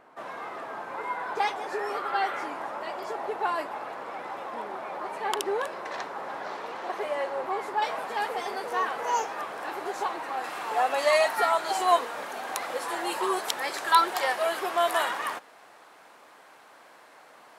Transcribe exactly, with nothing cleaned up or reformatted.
Kijk eens hoe je eruit ziet. Kijk eens op je buik. Wat gaan we doen? Dan ga je volgens mij even in het water. Even de zand uit. Ja, maar jij hebt ze andersom. Dat is toch niet goed? Hij is clowntje. Dat is voor mama.